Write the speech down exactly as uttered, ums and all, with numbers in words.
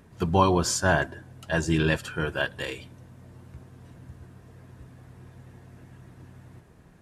The boy was sad as he left her that day.